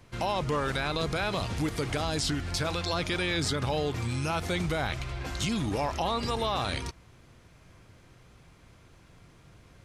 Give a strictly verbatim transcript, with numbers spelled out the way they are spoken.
Auburn, Alabama, with the guys who tell it like it is and hold nothing back. You are on the line.